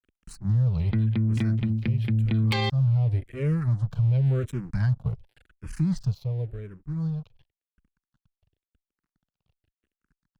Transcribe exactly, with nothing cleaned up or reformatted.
Nearly, the second occasion took on somehow the air of a commemorative banquet, the feast to celebrate a brilliant